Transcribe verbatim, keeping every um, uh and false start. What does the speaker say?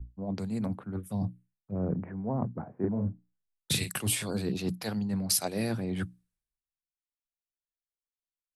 À un moment donné, donc le vingt heu, du mois, bah, c'est bon. J'ai clôturé j'ai j'ai terminé mon salaire et je